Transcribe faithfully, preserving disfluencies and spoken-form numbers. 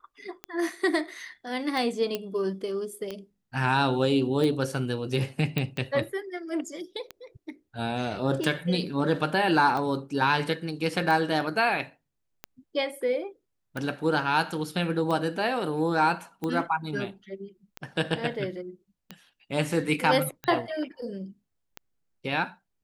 Unhygienic बोलते हैं उसे। हाँ वही वही पसंद है मुझे। पसंद है मुझे। हाँ, और ठीक है। चटनी, और ये पता है ला, वो लाल चटनी कैसे डालता है पता है? कैसे? मतलब पूरा हाथ उसमें भी डुबा देता है और वो हाथ पूरा पानी में। बाप रे। अरे रे। ऐसे दिखा वैसे बनता है वो। खाते हो तुम? क्या?